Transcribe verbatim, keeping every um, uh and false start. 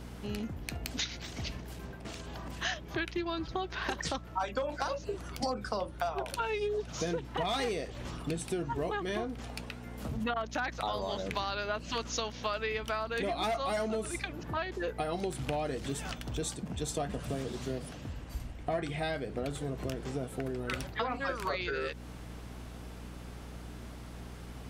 fifty-one club pals. I don't have fifty-one club pals. Then buy it, Mister Broke Man. No, Tax almost it. bought it. That's what's so funny about it. No, I, I almost couldn't find it. I almost bought it just just to, just so I could play it with Drift. I already have it, but I just want to play it because I have forty right now. Underrated.